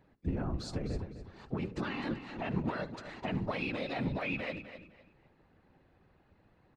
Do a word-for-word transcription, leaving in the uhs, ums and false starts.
The owl stated, "We planned and worked and waited and waited.